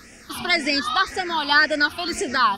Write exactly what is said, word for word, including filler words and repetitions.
Presente, dá uma olhada na felicidade.